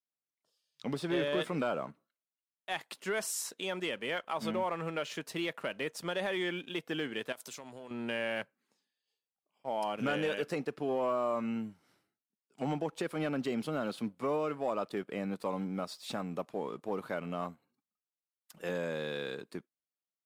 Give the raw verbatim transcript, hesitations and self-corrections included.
Och måste vi utgå ifrån där då? Actress E M D B, alltså mm. då har hon hundratjugotre credits, men det här är ju lite lurigt eftersom hon eh, har... Men jag, jag tänkte på, um, om man bortser från Jenna Jameson här, som bör vara typ en av de mest kända porrstjärnorna, eh, typ